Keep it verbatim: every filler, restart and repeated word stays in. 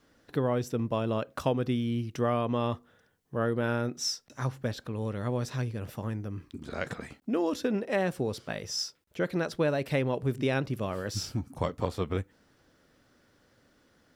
Categorize them by like comedy, drama, romance, alphabetical order. Otherwise, how are you going to find them? Exactly. Norton Air Force Base. Do you reckon that's where they came up with the antivirus? Quite possibly.